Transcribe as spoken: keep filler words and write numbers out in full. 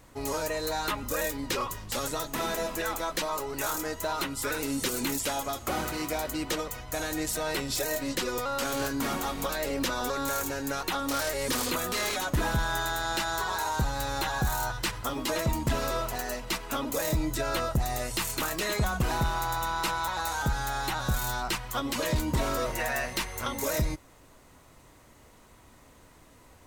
Moreland bento, so zat mare blinka bau na me tam sento ni sava papi gadi bro, kana ni so in Chevy Joe, na na na amai ma, na na na amai ma, manega bla, I'm going Joe, eh, I'm going Joe, eh, manega bla, I'm going Joe, eh, I'm going.